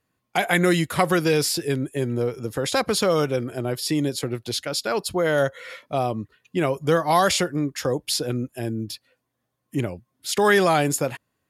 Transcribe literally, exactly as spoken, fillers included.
I, I know you cover this in, in the, the first episode, and, and I've seen it sort of discussed elsewhere. Um, you know, there are certain tropes and, and, you know, storylines that